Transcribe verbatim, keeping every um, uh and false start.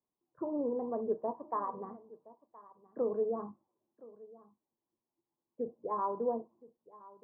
พรุ่งนี้มันวันหยุดราชการนะหยุดราชการนะรู้หรือยังรู้หรือยังหยุดยาวด้วยหยุดยาว